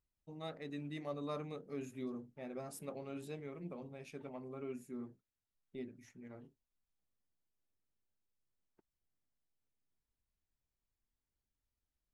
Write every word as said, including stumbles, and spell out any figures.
Onunla edindiğim anılarımı özlüyorum. Yani ben aslında onu özlemiyorum da onunla yaşadığım anıları özlüyorum diye de düşünüyorum.